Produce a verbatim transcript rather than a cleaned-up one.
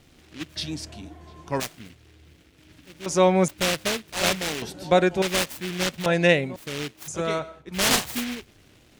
Lichinsky, correct me. It was almost perfect. Almost. But it was actually not my name. So it's okay. uh, it's Martin